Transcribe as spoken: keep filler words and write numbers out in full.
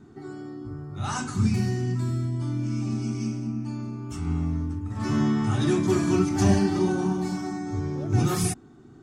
qui taglio col coltello una